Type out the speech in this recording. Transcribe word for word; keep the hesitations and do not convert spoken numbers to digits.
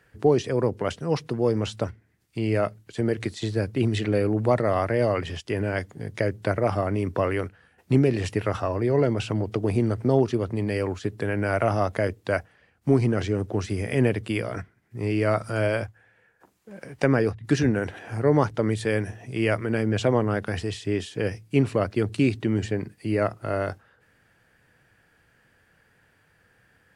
pois eurooppalaisten ostovoimasta ja se merkitsi sitä, että ihmisillä ei ollut varaa reaalisesti enää käyttää rahaa niin paljon. Nimellisesti rahaa oli olemassa, mutta kun hinnat nousivat, niin ei ollut sitten enää rahaa käyttää muihin asioihin kuin siihen energiaan. Ja ää, tämä johti kysynnän romahtamiseen ja me näimme samanaikaisesti siis inflaation kiihtymisen ja ää,